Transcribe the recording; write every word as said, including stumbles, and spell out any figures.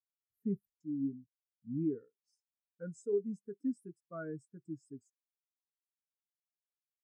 fifteen years. And so these statistics by Statistics